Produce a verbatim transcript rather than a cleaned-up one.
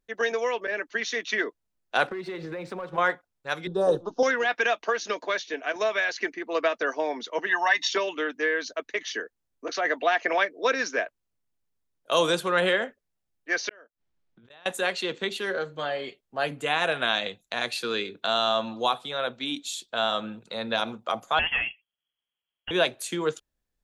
You bring the world, man. Appreciate you. I appreciate you. Thanks so much, Mark. Have a good day. Before we wrap it up, personal question. I love asking people about their homes. Over your right shoulder, there's a picture. Looks like a black and white. What is that? Oh, this one right here? Yes, sir. That's actually a picture of my my dad and I, actually, um, walking on a beach. Um, and I'm, I'm probably maybe like two or three.